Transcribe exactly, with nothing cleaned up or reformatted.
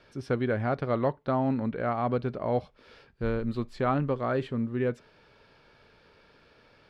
Es ist ja wieder härterer Lockdown und er arbeitet auch äh, im sozialen Bereich und will jetzt